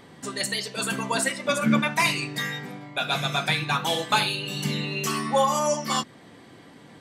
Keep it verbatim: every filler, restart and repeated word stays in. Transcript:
So desde meus amigos, vocês meus amigos bem, bem da mão bem, uou,